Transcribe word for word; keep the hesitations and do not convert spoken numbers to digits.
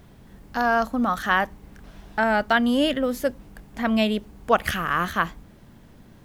เอ่อคุณหมอคะเอ่อตอนนี้รู้สึกทำไงดีปวดขาค่ะ